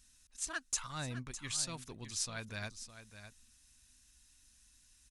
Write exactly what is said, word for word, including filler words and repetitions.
It's not time, but yourself that will decide that.